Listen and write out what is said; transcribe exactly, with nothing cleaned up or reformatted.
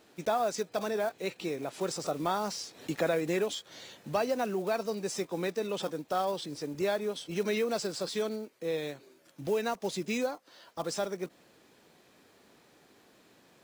Invitaba de cierta manera es que las Fuerzas Armadas y Carabineros vayan al lugar donde se cometen los atentados incendiarios y yo me llevo una sensación eh, buena, positiva, a pesar de que